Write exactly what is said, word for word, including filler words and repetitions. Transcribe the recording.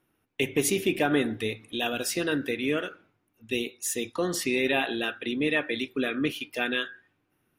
Específicamente, la versión anterior de se considera la primera película mexicana